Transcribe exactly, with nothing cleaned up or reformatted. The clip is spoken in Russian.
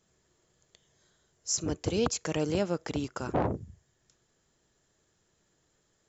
смотреть королева крика